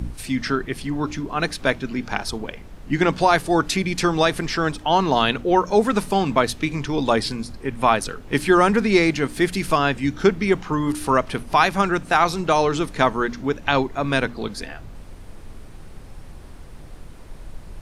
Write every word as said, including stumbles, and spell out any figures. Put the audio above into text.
future if you were to unexpectedly pass away. You can apply for T D Term Life Insurance online or over the phone by speaking to a licensed advisor. If you're under the age of fifty-five, you could be approved for up to five hundred thousand dollars of coverage without a medical exam.